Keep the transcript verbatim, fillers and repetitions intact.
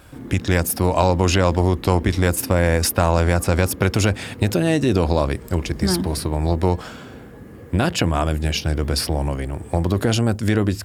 pytliactvo, alebo žiaľ Bohu toho pytliactva je stále viac a viac, pretože mne to nejde do hlavy určitým no. spôsobom, lebo na čo máme v dnešnej dobe slonovinu? Lebo dokážeme vyrobiť